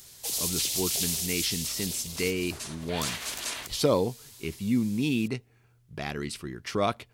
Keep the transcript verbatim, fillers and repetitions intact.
of the Sportsman's Nation since day one. So if you need batteries for your truck,